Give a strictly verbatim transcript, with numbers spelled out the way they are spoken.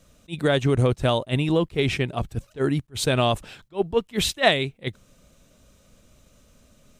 Any Graduate Hotel, any location, up to thirty percent off. Go book your stay at